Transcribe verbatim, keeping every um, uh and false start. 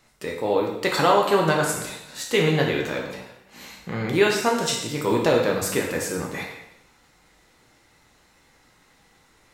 ってこう言ってカラオケを流すみたいな。そしてみんなで歌うみたいな。うん、利用者さんたちって結構歌う歌うの好きだったりするので、